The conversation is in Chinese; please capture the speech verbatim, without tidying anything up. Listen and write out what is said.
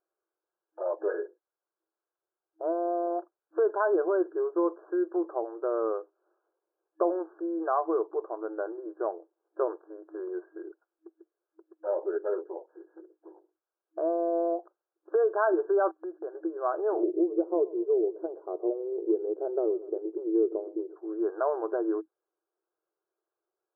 哦，对。哦，所以他也会比如说吃不同的东西，然后会有不同的能力，这种这种机制就是。哦，对，他有这种机制。哦，所以他也是要吃钱币吗？因为我我比较好奇，说我看卡通也没看到有钱币这个东西出现，那为什么在游